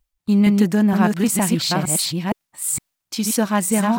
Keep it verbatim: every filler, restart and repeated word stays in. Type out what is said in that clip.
Il ne te donnera plus sa richesse. Tu seras errant